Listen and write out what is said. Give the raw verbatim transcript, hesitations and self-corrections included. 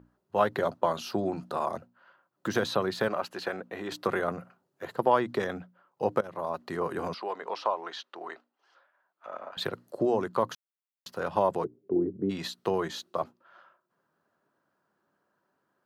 vaikeampaan suuntaan. Kyseessä oli sen asti sen historian ehkä vaikein operaatio, johon Suomi osallistui. Siellä kuoli kaksitoista ja haavoittui viisitoista.